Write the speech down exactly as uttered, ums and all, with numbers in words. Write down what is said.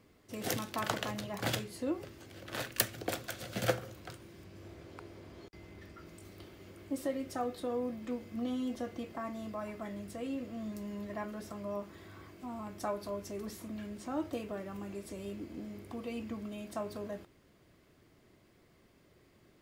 यसमा तातो पानी राख्दै छु। यसरी चाउचाउ डुब्ने जति पानी भयो भने चाहिँ राम्रोसँग चाउचाउ चाहिँ उसिनिन्छ। त्यही भएर मैले चाहिँ पुरै डुब्ने चाउचाउलाई